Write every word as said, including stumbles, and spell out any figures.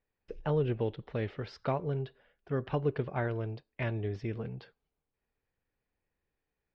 He was eligible to play for Scotland, the Republic of Ireland and New Zealand.